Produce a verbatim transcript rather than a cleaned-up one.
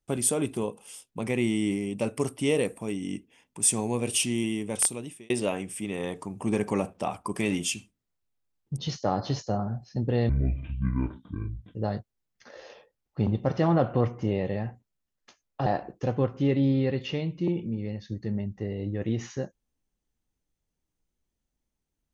Ma di solito magari dal portiere poi possiamo muoverci verso la difesa e infine concludere con l'attacco. Che ne dici? Ci sta, ci sta, sempre Molto divertente. dai. Quindi partiamo dal portiere. Eh, tra portieri recenti mi viene subito in mente Lloris,